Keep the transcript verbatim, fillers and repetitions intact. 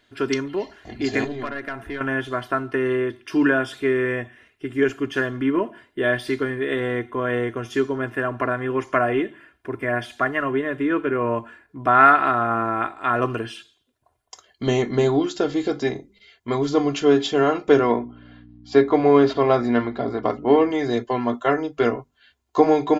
mucho tiempo y tengo un par de canciones bastante chulas que, que quiero escuchar en vivo y a ver si eh, consigo convencer a un par de amigos para ir, porque a España no viene, tío, pero va a, a Londres. Me, me gusta, fíjate, me gusta mucho Ed Sheeran, pero sé cómo son las dinámicas de Bad Bunny, de Paul McCartney, pero ¿cómo, cómo